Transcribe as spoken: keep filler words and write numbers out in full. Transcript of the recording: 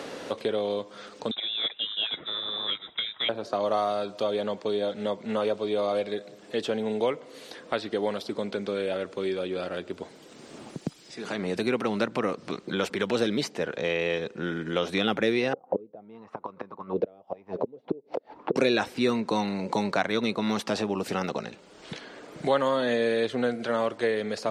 Los quiero conseguir. Hasta ahora todavía no podía, no, no había podido haber hecho ningún gol, así que bueno, estoy contento de haber podido ayudar al equipo. Sí, Jaime, yo te quiero preguntar por los piropos del míster. Eh, los dio en la previa, hoy también está contento con tu trabajo. Dices, ¿cómo es tu, tu relación con, con Carrión y cómo estás evolucionando con él? Bueno, eh, es un entrenador que me está